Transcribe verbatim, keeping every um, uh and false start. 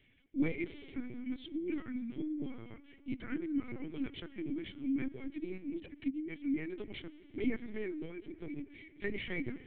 والمسؤول عن ان هو يتعامل مع العملاء بشكل مباشر هم يبقوا قادرين متاكدين مية في المية ان ده بشر، مية في المية ان ده. تاني حاجه